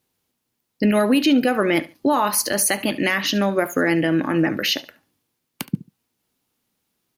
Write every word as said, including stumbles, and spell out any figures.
The Norwegian government lost a second national referendum on membership.